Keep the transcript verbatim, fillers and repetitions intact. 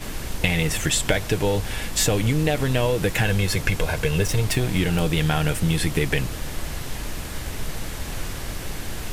and it's respectable. So you never know the kind of music people have been listening to. You don't know the amount of music they've been